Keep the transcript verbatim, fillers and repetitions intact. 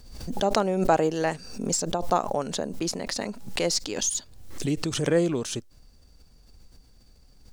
datan ympärille, missä data on sen bisneksen keskiössä. Liittyykö se reiluus sitten